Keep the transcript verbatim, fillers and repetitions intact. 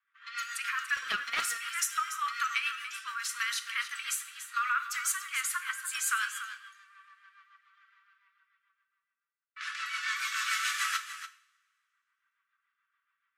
即刻登入 S B S 中國 dot A U forward slash Cantonese 瀏覽最新嘅新聞資訊。